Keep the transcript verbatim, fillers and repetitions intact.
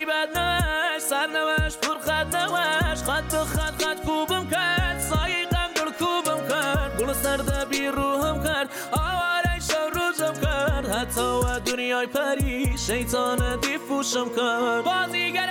بادنەوەش سارنەوەش پڕخاتنەوەش خات بخات خات کوبم کرد سایقم دڵ کوبم کرد گوڵ سەردەبی ڕووهم کرد ئاوارەی شەو ڕووجم کرد هەتەوە دنیای پەری شەیتانە دیفوشم کرد بازیگەر